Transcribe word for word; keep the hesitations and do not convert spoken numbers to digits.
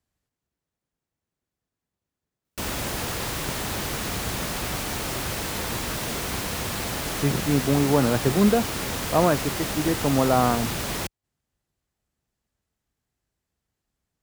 Sí, sí, sí, muy buena. La segunda, vamos a decir que sigue como la,